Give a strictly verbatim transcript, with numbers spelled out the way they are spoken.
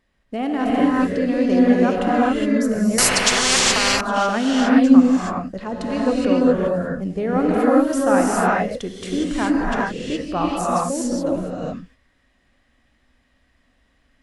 Then after half dinner they went up to their rooms, and there was a shining green trunk that had to be looked over, and there on the floor of the side stood two packages, big boxes full of them.